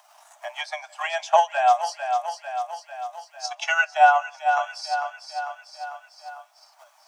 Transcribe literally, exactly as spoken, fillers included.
And using the three inch hold downs, secure it down in place.